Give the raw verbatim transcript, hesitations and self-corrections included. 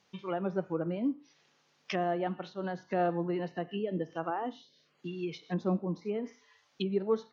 problemes d'aforament, que hi ha persones que voldrien estar aquí, han d'estar baix, i en som conscients, i dir-vos